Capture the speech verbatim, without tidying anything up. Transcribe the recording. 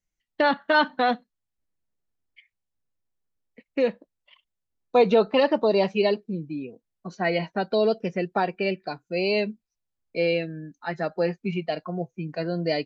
Pues yo creo que podrías ir al Quindío. O sea, ya está todo lo que es el Parque del Café. em, allá puedes visitar como fincas donde hay